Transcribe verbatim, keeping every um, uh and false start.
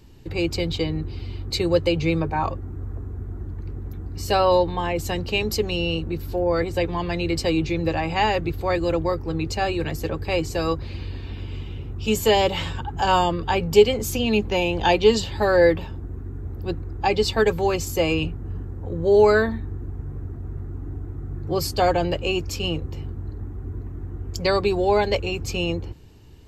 pay attention to what they dream about. So my son came to me before. He's like, Mom, I need to tell you a dream that I had before I go to work. Let me tell you. And I said, okay. So he said, um, I didn't see anything. I just heard with, I just heard a voice say, war will start on the eighteenth. There will be war on the eighteenth.